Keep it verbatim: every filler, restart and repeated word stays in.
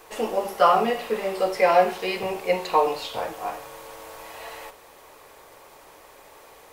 Wir setzen uns damit für den sozialen Frieden in Taunusstein ein.